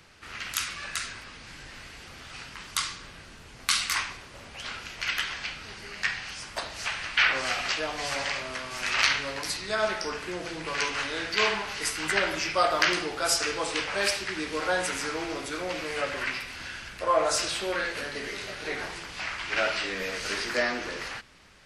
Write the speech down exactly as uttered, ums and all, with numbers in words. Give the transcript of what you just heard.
Allora, abbiamo eh, da consigliare col primo punto all'ordine del giorno: estinzione anticipata a mutuo Cassa Depositi e Prestiti, decorrenza zero uno zero uno duemiladodici. Parola all'assessore De Pecca. Prego. Grazie Presidente.